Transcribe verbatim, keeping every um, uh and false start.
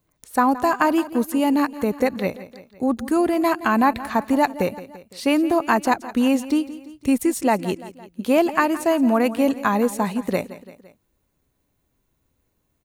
ᱥᱟᱣᱛᱟ ᱟᱹᱨᱤ ᱠᱩᱥᱤᱭᱟᱱᱟᱜ ᱛᱮᱛᱮᱫ ᱨᱮ ᱩᱫᱽᱜᱟᱹᱣ ᱨᱮᱱᱟᱜ ᱟᱱᱟᱴ ᱠᱷᱟᱹᱛᱤᱨᱟᱜ ᱛᱮ ᱥᱮᱱ ᱫᱚ ᱟᱡᱟᱜ ᱯᱤᱹᱮᱭᱤᱪᱹᱰᱤ ᱛᱷᱤᱥᱤᱥ ᱞᱟᱹᱜᱤᱫ ᱜᱮᱞ ᱟᱨᱮᱥᱟᱭ ᱢᱚᱲᱮᱜᱮᱞ ᱟᱨᱮ ᱥᱟᱹᱦᱤᱛ ᱨᱮ